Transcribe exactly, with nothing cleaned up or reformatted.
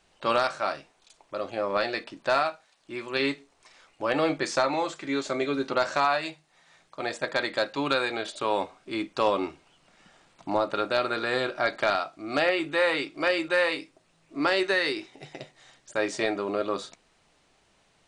Torah Chai. Baruch Yavain Lekita, Ivrit. Bueno, empezamos, queridos amigos de Torah Chai, con esta caricatura de nuestro Itón. Vamos a tratar de leer acá. Mayday, Mayday, Mayday. Está diciendo uno de los